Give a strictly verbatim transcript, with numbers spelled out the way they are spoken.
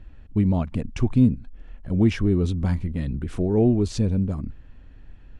We might get took in and wish we was back again before all was said and done.